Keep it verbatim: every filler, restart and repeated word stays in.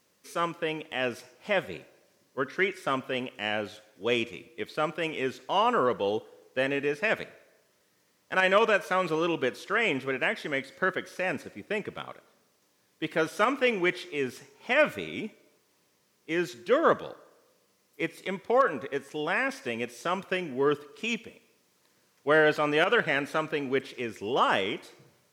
something as heavy or treat something as weighty. If something is honorable, then it is heavy. And I know that sounds a little bit strange, but it actually makes perfect sense if you think about it. Because something which is heavy is durable. It's important, it's lasting, it's something worth keeping. Whereas on the other hand, something which is light